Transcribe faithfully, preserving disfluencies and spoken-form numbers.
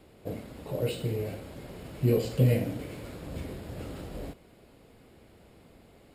Of course, the, uh, you'll stand.